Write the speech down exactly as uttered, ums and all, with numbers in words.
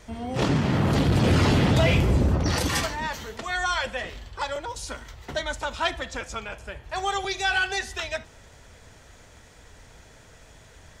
Late! What happened? Where are they? I don't know, sir. They must have hyperjets on that thing. And what do we got on this thing? A